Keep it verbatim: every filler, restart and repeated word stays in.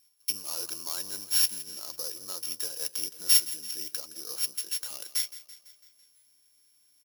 Im Allgemeinen schieden aber immer wieder Ergebnisse den Weg an die Öffentlichkeit.